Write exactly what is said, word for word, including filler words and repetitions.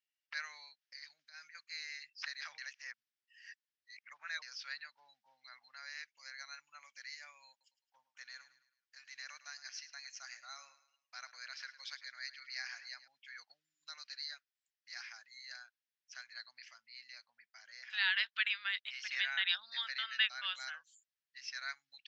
pero es un cambio que sería eh, creo que yo sueño con, con alguna vez poder ganarme una lotería o, o tener un, el dinero tan así, tan exagerado para poder hacer cosas que no he hecho. Viajaría mucho, yo con una lotería viajaría, saldría con mi familia, con mi pareja. Claro, experima experimentarías un montón de cosas. Claro, hiciera mucho